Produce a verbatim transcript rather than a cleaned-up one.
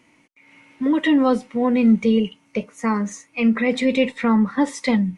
Morton was born in Dale, Texas, and graduated from Houston.